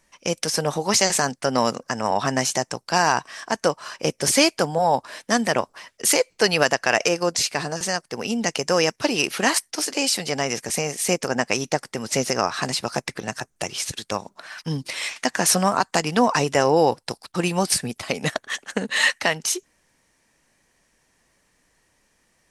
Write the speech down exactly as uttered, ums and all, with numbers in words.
えっと、その保護者さんとの、あの、お話だとか、あと、えっと、生徒も、なんだろう、生徒にはだから英語しか話せなくてもいいんだけど、やっぱりフラストレーションじゃないですか。先生徒がなんか言いたくても先生が話分かってくれなかったりすると。うん。だからそのあたりの間をと取り持つみたいな感じ。